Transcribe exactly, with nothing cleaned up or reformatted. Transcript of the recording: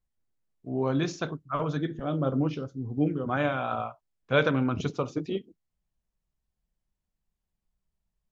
ولسه كنت عاوز اجيب كمان مرموش يبقى في الهجوم، يبقى معايا ثلاثه من مانشستر سيتي.